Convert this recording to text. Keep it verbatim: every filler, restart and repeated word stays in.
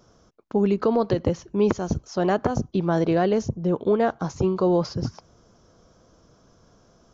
Publicó motetes, misas, sonatas y madrigales de una a cinco voces.